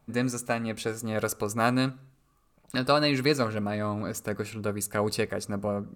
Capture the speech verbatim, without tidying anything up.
dym zostanie przez nie rozpoznany, no to one już wiedzą, że mają z tego środowiska uciekać, no bo